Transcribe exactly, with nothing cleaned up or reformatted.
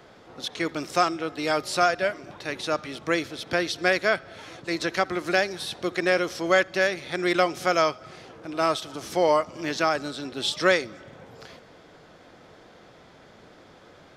As Cuban Thunder, the outsider, takes up his briefest pacemaker, leads a couple of lengths, Bucanero Fuerte, Henry Longfellow, and last of the four is Islands in the Stream.